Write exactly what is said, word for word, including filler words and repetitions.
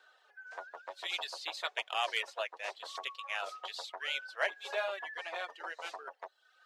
So you just see something obvious like that just sticking out, it just screams, write me down, you're gonna have to remember.